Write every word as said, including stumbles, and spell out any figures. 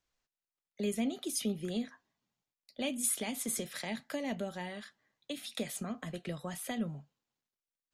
Les années qui suivirent, Ladislas et ses frères collaborèrent efficacement avec le roi Salomon.